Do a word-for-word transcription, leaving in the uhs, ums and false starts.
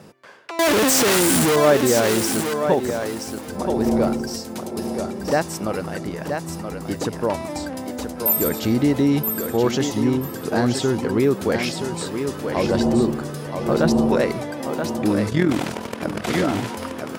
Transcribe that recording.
Let's say your idea is a Pokemon with guns. With guns. That's not an idea. That's not an it's idea. A prompt. It's a prompt. Your G D D forces you to answer the real questions. How does it look? How does it play? How does it play? Do you have a gun?